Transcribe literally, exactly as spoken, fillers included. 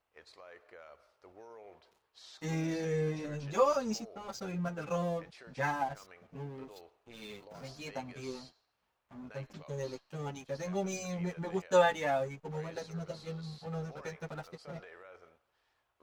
Eh, yo insisto, soy más del rock, jazz, blues, eh, reggae también, un tantito de electrónica. Tengo mi, mi, mi gusto variado y como buen latino también uno de repente para las fiestas